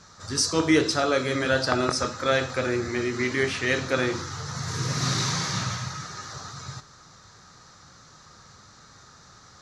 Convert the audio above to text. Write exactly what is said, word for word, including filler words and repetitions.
जिसको भी अच्छा लगे मेरा चैनल सब्सक्राइब करें, मेरी वीडियो शेयर करें।